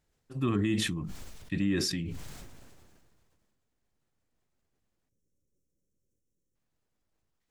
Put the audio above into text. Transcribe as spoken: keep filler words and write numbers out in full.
Do ritmo, diria assim.